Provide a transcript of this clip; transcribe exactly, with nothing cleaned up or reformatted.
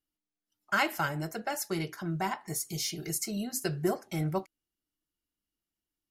I find that the best way to combat this issue is to use the built-in vocabulary.